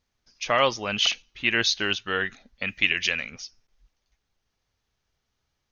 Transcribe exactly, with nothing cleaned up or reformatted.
Charles Lynch, Peter Stursberg and Peter Jennings.